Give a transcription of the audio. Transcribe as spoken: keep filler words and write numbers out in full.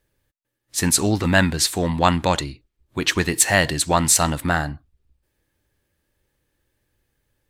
since all the members form one body, which with its head is one Son of Man.